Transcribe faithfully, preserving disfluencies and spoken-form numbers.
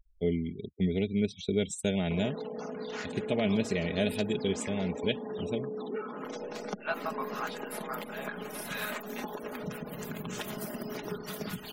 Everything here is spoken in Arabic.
والكمبيوترات الناس مش تقدر تستغنى عنها. اكيد طبعا الناس يعني هل حد يقدر يستغنى عن الفراخ مثلا؟ لا طبعا محدش يستغنى عن الفراخ،